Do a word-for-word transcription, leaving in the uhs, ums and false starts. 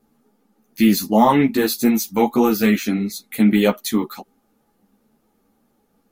These long-distance vocalizations can be up to a kilometer.